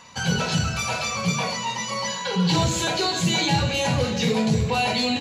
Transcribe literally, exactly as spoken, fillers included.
जोश जोश यावे रोज परी